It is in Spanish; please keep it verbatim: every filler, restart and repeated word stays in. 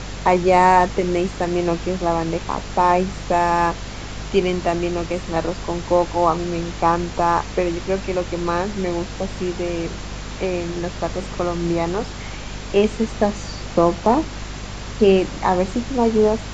Allá tenéis también lo que es la bandeja paisa, tienen también lo que es el arroz con coco, a mí me encanta, pero yo creo que lo que más me gusta así de eh, los platos colombianos es esta sopa que a ver si tú me ayudas